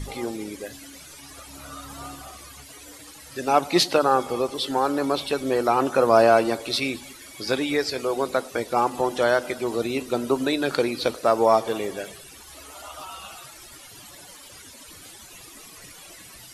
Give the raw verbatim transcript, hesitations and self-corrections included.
की उम्मीद है। जनाब किस तरह हज़रत उस्मान ने मस्जिद में ऐलान करवाया या किसी ज़रिए से लोगों तक पैगाम पहुंचाया कि जो गरीब गंदुम नहीं न खरीद सकता वो आके ले जाए?